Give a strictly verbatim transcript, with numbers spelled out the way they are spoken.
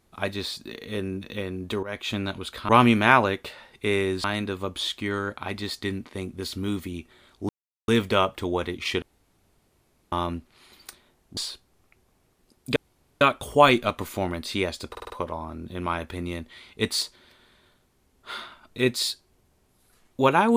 I just, in, in direction that was kind of, Rami Malek is kind of obscure. I just didn't think this movie lived up to what it should. Um, got quite a performance he has to put on, in my opinion. It's, it's what I would